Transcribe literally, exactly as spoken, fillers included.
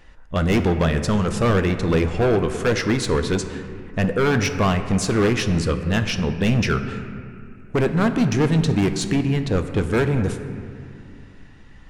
Unable by its own authority to lay hold of fresh resources, and urged by considerations of national danger, would it not be driven to the expedient of diverting the